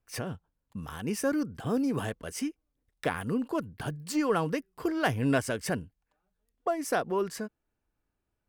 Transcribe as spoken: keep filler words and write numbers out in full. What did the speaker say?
छ, मानिसहरू धनी भएपछि कानुनको धज्जी उडाउँदै खुल्ला हिँड्न सक्छन्। पैसा बोल्छ!